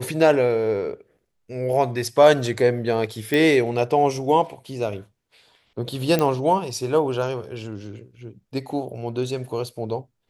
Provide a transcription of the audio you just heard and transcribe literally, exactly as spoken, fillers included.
Au final, euh, on rentre d'Espagne, j'ai quand même bien kiffé, et on attend en juin pour qu'ils arrivent. Donc ils viennent en juin, et c'est là où j'arrive, je, je- je découvre mon deuxième correspondant.